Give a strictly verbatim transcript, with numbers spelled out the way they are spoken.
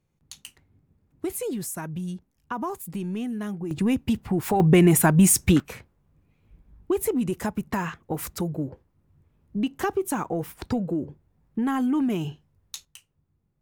Wetin you sabi about the main language wey people for Benin sabi speak? Wetin be the capital of Togo? The capital of Togo na Lomé.